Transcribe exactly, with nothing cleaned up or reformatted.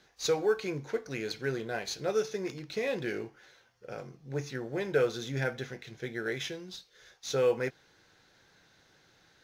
So working quickly is really nice. Another thing that you can do um, with your windows is you have different configurations. So maybe